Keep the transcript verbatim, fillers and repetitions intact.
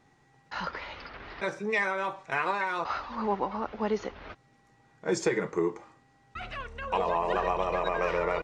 Okay. What, what, what is it? He's taking a poop. I don't know.